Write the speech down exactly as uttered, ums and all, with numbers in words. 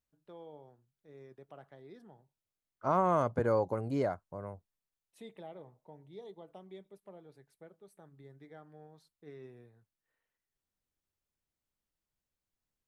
salto, eh, de paracaidismo. Ah, pero con guía, ¿o no? Sí, claro, con guía, igual también pues para los expertos también digamos, eh,